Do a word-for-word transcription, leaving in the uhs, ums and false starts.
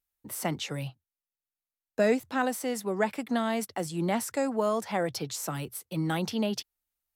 century. Both palaces were recognized as UNESCO World Heritage Sites in nineteen eighty.